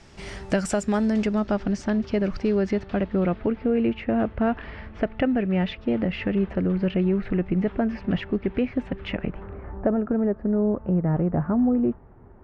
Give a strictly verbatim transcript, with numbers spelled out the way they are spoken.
دغه سازمان نن جمعه په افغانستان کې د روغتي وضعیت په اړه په راپور کې ویلي چې په سپټمبر میاشت کې د شری څلور زره یو سل پنځه پنځوس مشکوکې پیښې ثبت شوې دي. د ملګرو ملتونو ادارې د هم ویلي